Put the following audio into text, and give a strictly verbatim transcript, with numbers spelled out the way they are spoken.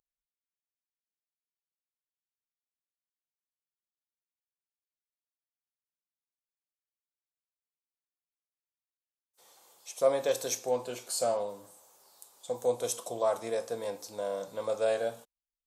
Especialmente estas pontas que são, são pontas de colar diretamente na, na madeira,